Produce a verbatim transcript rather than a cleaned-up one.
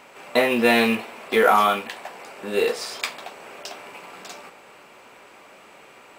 and then you're on this.